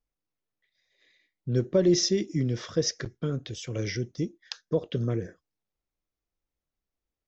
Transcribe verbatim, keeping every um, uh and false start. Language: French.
Ne pas laisser une fresque peinte sur la jetée porte malheur.